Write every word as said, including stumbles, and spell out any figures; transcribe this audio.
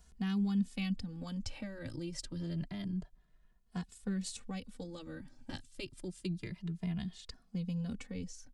Now one phantom, one terror at least, was at an end. That first rightful lover, that fateful figure, had vanished, leaving no trace.